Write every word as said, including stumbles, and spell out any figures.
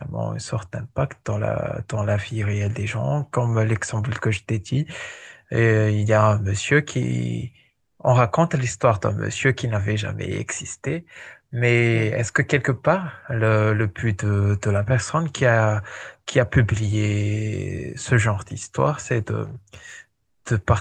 vraiment une sorte d'impact dans la dans la vie réelle des gens, comme l'exemple que je t'ai dit. Et il y a un monsieur qui... On raconte l'histoire d'un monsieur qui n'avait jamais existé, mais est-ce que quelque part, le, le but de, de la personne qui a, qui a publié ce genre d'histoire, c'est de, de